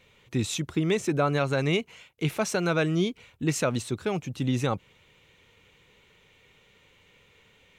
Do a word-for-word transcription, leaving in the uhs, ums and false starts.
été supprimés ces dernières années. Et face à Navalny, les services secrets ont utilisé un